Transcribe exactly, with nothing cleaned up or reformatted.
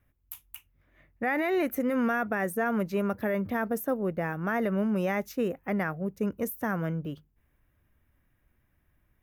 Ranar Litinin ma ba za mu je makaranta ba saboda malaminmu ya ce ana hutun Easter Monday.